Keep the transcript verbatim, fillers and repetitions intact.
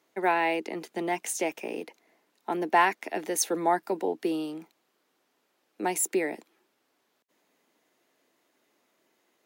ride into the next decade on the back of this remarkable being, my spirit.